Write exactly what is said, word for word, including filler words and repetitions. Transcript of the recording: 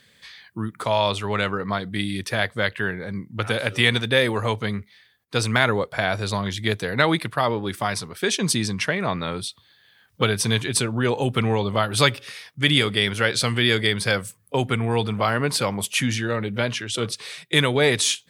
root cause or whatever it might be, attack vector. And, and but the, at the end of the day, we're hoping doesn't matter what path as long as you get there. Now we could probably find some efficiencies and train on those, but it's an it's a real open world environment. It's like video games, right? Some video games have open world environments, so almost choose your own adventure. So it's in a way, it's